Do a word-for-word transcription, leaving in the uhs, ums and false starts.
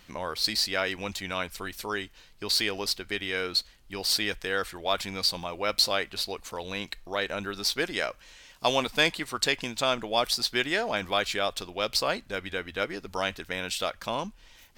or C C I E one two nine three three, you'll see a list of videos. You'll see it there. If you're watching this on my website, just look for a link right under this video. I want to thank you for taking the time to watch this video. I invite you out to the website, w w w dot the bryant advantage dot com.